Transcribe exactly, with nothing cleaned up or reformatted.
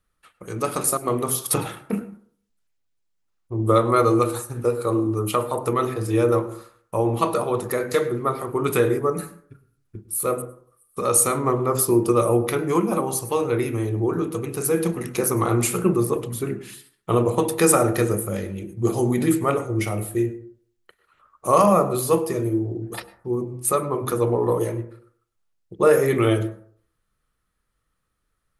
دخل سمم نفسه طلع. بأمانة دخل دخل مش عارف حط ملح زيادة، أو محط هو كان كب الملح كله تقريبا. سم سمم نفسه وطلع، أو كان بيقول لي على وصفات غريبة يعني. بقول له طب أنت إزاي بتاكل كذا؟ مع أنا مش فاكر بالظبط، بس يقول لي أنا بحط كذا على كذا، فيعني هو بيضيف ملح ومش عارف إيه. آه بالظبط يعني و- وتسمم كذا مرة يعني. الله يعينه يعني.